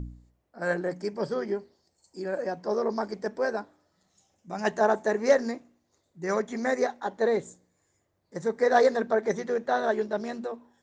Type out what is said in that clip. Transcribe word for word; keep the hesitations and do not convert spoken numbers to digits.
al equipo suyo y a, a todos los más que usted pueda. Van a estar hasta el viernes de ocho y media a tres. Eso queda ahí en el parquecito que está del ayuntamiento